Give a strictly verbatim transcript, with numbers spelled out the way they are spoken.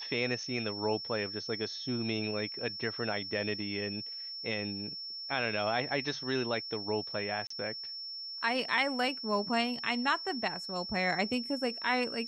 fantasy and the role play of just like assuming like a different identity and and I don't know. I I just really like the role play aspect. I I like role playing. I'm not the best role player. I think because like I like